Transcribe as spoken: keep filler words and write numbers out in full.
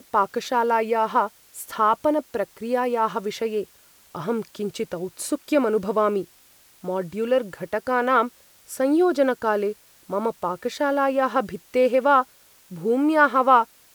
पाकशालायाः स्थापनप्रक्रियायाः विषये अहं किञ्चित् औत्सुक्यम् अनुभवामि। माड्युलर्घटकानां संयोजनकाले मम पाकशालायाः भित्तेः वा भूम्याः वा